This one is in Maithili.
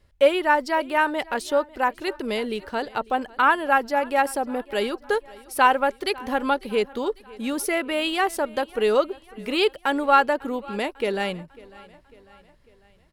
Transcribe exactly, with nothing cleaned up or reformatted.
एहि राजाज्ञा मे अशोक प्राकृत मे लिखल अपन आन राजाज्ञा सभ मे प्रयुक्त सार्वत्रिक धर्मक हेतु यूसेबेइया शब्दक प्रयोग ग्रीक अनुवादक रूप मे कयलनि।